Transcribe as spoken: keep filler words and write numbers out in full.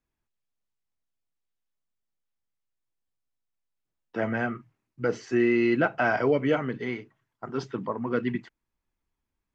تمام. بس لا، هو بيعمل ايه؟ هندسة البرمجة دي